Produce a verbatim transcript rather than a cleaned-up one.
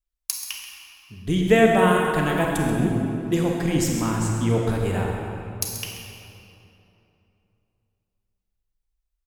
December kana Gatumu niho Christmas yokagira.